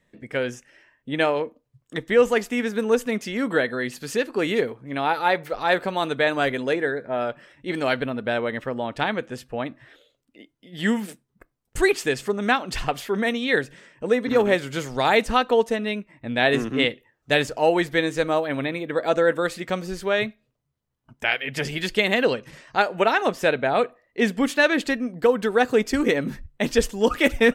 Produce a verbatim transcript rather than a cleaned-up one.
because, you know, it feels like Steve has been listening to you, Gregory, specifically you. You know, I, I've I've come on the bandwagon later, uh, even though I've been on the bandwagon for a long time at this point. You've preached this from the mountaintops for many years. Alain Vigneault just rides hot goaltending, and that is mm-hmm. it. That has always been his M O, and when any other adversity comes his way, that it just he just can't handle it. Uh, what I'm upset about is Buchnevich didn't go directly to him and just look at him